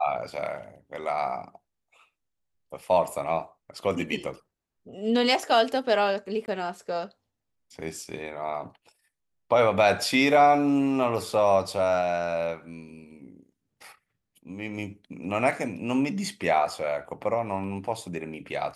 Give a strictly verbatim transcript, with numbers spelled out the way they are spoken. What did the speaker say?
Ah, cioè, quella per forza, no? Ascolti i Beatles. Non li ascolto, però li conosco. Sì, sì, no. Poi vabbè, Ciran, non lo so, cioè, mh, mi- mi- non è che non mi dispiace, ecco, però non, non posso dire mi piace.